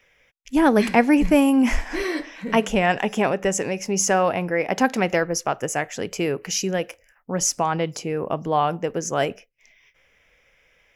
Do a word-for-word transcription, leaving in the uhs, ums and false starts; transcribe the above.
Yeah, like everything. I can't. I can't with this. It makes me so angry. I talked to my therapist about this actually too, because she like responded to a blog that was like,